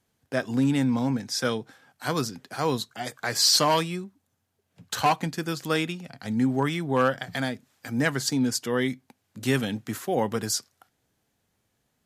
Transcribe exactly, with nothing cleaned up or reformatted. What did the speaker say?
that lean in moment. So I was, I was, I, I saw you talking to this lady. I knew where you were, and I have never seen this story given before, but it's